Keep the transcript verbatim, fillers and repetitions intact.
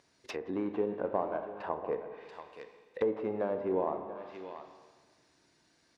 Legion of Honor, Tonkin, eighteen ninety-one.